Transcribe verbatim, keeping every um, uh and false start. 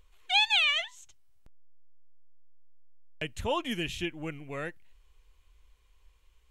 Finished! I told you this shit wouldn't work.